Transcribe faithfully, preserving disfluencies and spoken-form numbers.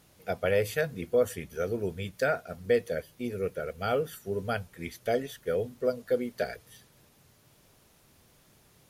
Apareixen dipòsits de dolomita en vetes hidrotermals formant cristalls que omplen cavitats.